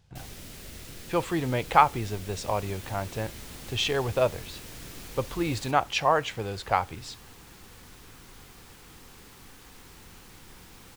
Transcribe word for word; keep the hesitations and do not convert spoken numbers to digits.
Feel free to make copies of this audio content to share with others, but please do not charge for those copies.